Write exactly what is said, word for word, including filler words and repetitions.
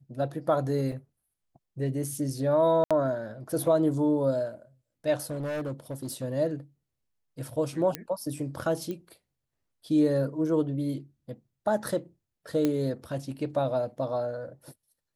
la plupart des, des décisions, euh, que ce soit au niveau euh, personnel ou professionnel. Et franchement, je Mhm. pense que c'est une pratique qui euh, aujourd'hui n'est pas très, très pratiquée par, euh, par, euh,